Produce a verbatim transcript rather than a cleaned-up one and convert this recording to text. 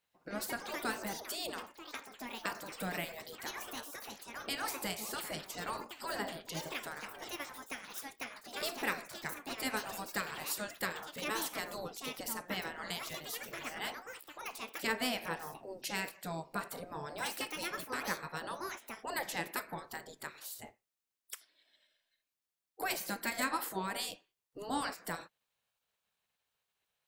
Lo Statuto Albertino a tutto il Regno d'Italia. E lo stesso fecero con la legge elettorale. In pratica potevano votare soltanto i maschi adulti che sapevano leggere e scrivere, che avevano un certo patrimonio e che quindi pagavano una certa quota di tasse. Questo tagliava fuori molta